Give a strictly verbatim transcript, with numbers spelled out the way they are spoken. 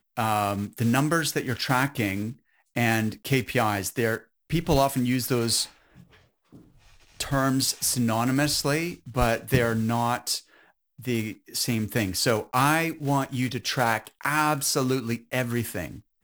um, the numbers that you're tracking and K P Is, they're, people often use those terms synonymously, but they're not the same thing. So I want you to track absolutely everything